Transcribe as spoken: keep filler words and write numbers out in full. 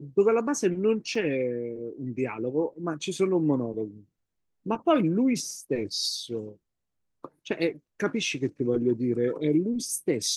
dove alla base non c'è un dialogo, ma ci sono monologhi. Ma poi lui stesso, cioè, eh, capisci che ti voglio dire? È lui stesso